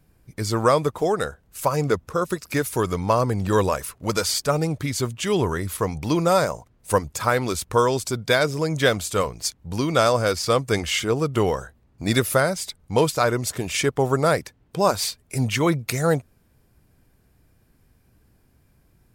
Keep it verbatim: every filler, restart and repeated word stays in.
is around the corner. Find the perfect gift for the mom in your life with a stunning piece of jewelry from Blue Nile. From timeless pearls to dazzling gemstones, Blue Nile has something she'll adore. Need it fast? Most items can ship overnight. Plus, enjoy guaranteed